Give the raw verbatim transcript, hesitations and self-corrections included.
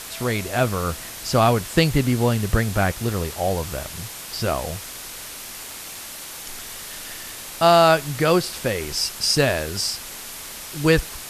raid ever. So I would think they'd be willing to bring back literally all of them. So, uh, Ghostface says, with